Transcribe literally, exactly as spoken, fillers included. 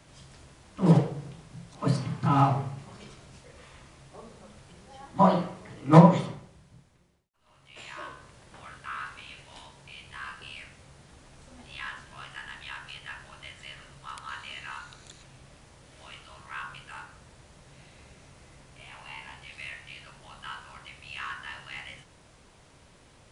또 호스피탈 뭐 요렇게